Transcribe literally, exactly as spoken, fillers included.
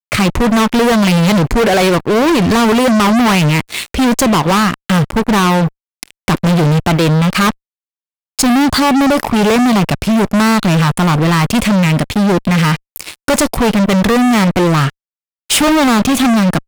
ใครพูดนอกเรื่องอะไรเงี้ยหรือพูดอะไรแบบอุ้ยเล่าเรื่องเมาส์มอยอย่างเงี้ยพี่ยุทธจะบอกว่าอ่ะพวกเรากลับมาอยู่ในประเด็นนะครับเจนนี่แทบไม่ได้คุยเล่นอะไรกับพี่ยุทธมากเลยค่ะตลอดเวลาที่ทำงานกับพี่ยุทธนะคะก็จะคุยกันเป็นเรื่องงานเป็นหลักช่วงเวลาที่ทำงานกับ